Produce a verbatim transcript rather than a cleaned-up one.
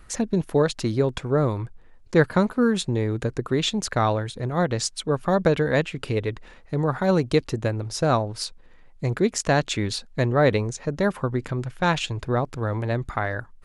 had been forced to yield to Rome, their conquerors knew that the Grecian scholars and artists were far better educated and more highly gifted than themselves, and Greek statues and writings had therefore become the fashion throughout the Roman Empire.